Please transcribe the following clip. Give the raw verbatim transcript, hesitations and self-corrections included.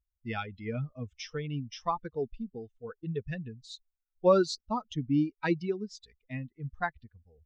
The idea of training tropical people for independence was thought to be idealistic and impracticable.